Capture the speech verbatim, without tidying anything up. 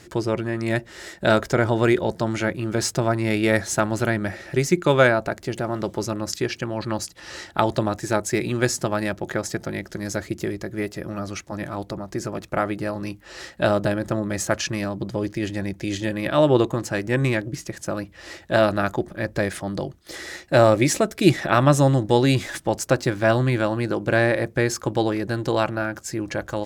upozornenie, ktoré hovorí o tom, že investovanie je samozrejme rizikové a taktiež dávam do pozornosti ešte možnosť automatizácie investovania. Pokiaľ ste to niekto nezachytili, tak viete u nás už plne automatizovať pravidelný, dajme tomu mesačný alebo dvojtýždenný, týždenný alebo dokonca aj denný, ak by ste chceli, nákup é té ef fondov. Výsledky Amazonu boli v podstate veľmi, veľmi dobré. é pé esko bolo jeden dolár na akciu, čakalo